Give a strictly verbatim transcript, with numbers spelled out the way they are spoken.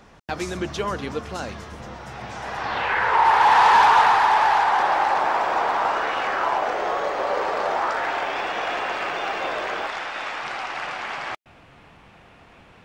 having the majority of the play.